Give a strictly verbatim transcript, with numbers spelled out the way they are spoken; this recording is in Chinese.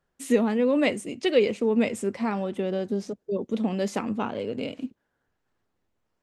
喜欢这个，我每次这个也是我每次看，我觉得就是会有不同的想法的一个电影。